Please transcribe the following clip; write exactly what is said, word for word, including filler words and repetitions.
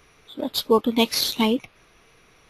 So let's go to next slide.